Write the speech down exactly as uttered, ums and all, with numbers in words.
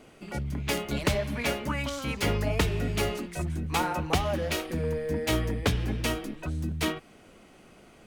In every wish she makes, my mother hurts.